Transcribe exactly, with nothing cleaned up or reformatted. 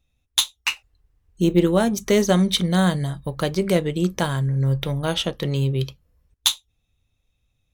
ibiri wagitezamu kinaana okagigabira itaano notunga ashatu n'ibiri.